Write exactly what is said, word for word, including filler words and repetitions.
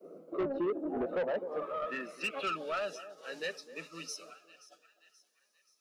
Côtier, le correct. Des Ételoises, un être éblouissant.